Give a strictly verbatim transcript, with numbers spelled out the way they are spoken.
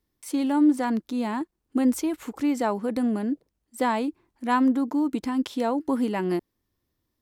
सीलम जानकीआ मोनसे फुख्रि जावहोदोंमोन, जाय रामडुगु बिथांखियाव बोहैलाङो।